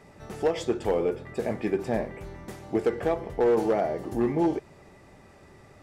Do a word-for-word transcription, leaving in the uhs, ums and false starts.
Flush the toilet to empty the tank. With a cup or a rag, remove